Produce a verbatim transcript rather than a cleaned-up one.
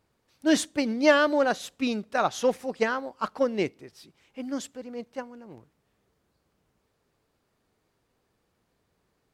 Noi spegniamo la spinta, la soffochiamo a connettersi e non sperimentiamo l'amore.